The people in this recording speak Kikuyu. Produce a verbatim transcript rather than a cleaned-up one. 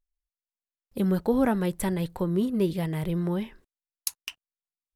ĩmwe kũhũra maita na ikũmi nĩ igana rĩmwe.